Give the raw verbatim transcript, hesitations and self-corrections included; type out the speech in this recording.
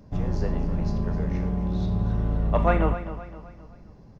and increased perversions. A final